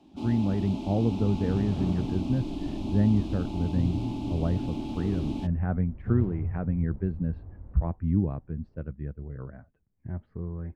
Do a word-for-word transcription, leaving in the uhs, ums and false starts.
green lighting all of those areas in your business, then you start living a life of freedom and having truly having your business prop you up instead of the other way around. Absolutely.